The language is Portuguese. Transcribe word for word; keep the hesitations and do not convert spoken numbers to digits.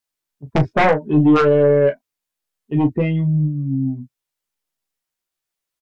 O cristal, ele é, ele tem um,